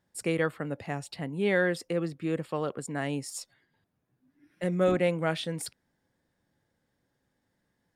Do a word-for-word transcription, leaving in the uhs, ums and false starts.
skater from the past ten years. It was beautiful, it was nice. Emoting Russians